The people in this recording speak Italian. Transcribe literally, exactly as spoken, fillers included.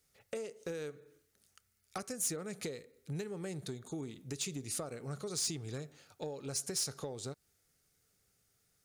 E eh, attenzione che nel momento in cui decidi di fare una cosa simile o la stessa cosa,